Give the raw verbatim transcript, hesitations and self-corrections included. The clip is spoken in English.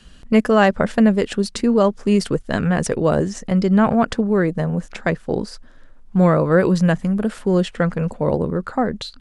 Nikolai Parfenovitch was too well pleased with them as it was, and did not want to worry them with trifles. Moreover, it was nothing but a foolish drunken quarrel over cards.